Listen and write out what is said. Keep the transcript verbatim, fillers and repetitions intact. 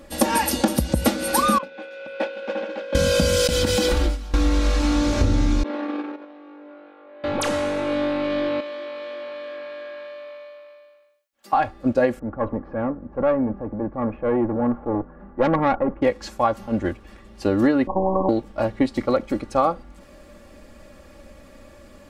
Hi, I'm Dave from Cosmic Sound, and today I'm going to take a bit of time to show you the wonderful Yamaha A P X five hundred. It's a really cool acoustic electric guitar.